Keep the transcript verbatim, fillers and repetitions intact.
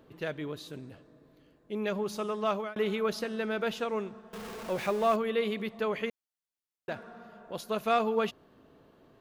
الكتاب والسنة. إنه صلى الله عليه وسلم بشر أوحى الله إليه بالتوحيد واصطفاه